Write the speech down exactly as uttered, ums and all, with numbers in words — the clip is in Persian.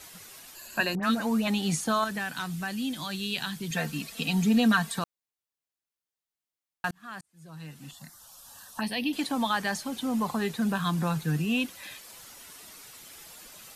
بله، نام او یعنی عیسی در اولین آیه عهد جدید که انجیل متی هست ظاهر میشه. پس اگه کتاب مقدس هاتون رو با خودتون به همراه دارید،